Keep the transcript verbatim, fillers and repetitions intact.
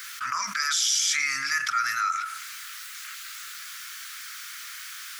¿no? Que es sin letra ni nada.